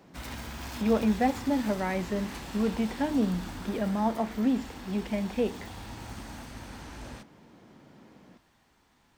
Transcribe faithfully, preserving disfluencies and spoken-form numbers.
Your investment horizon would determine the amount of risk you can take.